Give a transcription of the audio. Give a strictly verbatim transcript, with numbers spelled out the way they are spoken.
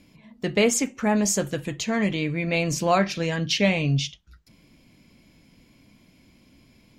The basic premise of the fraternity remains largely unchanged.